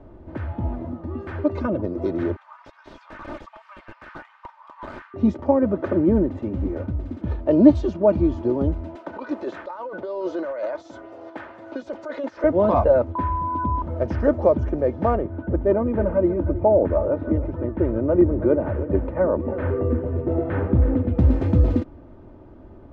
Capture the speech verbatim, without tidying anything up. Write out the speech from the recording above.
What kind of an idiot? He's part of a community here. And this is what he's doing. Look at this, dollar bills in her ass. This is a freaking strip what club. The f And strip clubs can make money, but they don't even know how to use the pole, though. That's the interesting thing. They're not even good at it. They're terrible.